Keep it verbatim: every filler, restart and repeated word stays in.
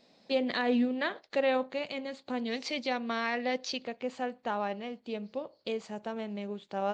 Bien, hay una, creo que en español se llama La chica que saltaba en el tiempo. Esa también me gustaba